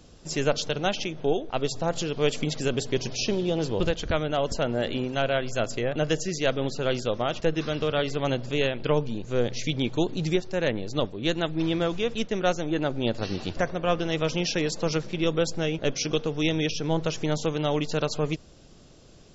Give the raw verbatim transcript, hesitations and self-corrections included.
Za czternaście i pół, a wystarczy, że powiat świński zabezpieczy trzy miliony złotych. Tutaj czekamy na ocenę i na realizację, na decyzję, aby móc realizować. Wtedy będą realizowane dwie drogi w Świdniku i dwie w terenie. Znowu, jedna w gminie Mełgiew i tym razem jedna w gminie Trawniki. Tak naprawdę najważniejsze jest to, że w chwili obecnej przygotowujemy jeszcze montaż finansowy na ulicę Racławicy.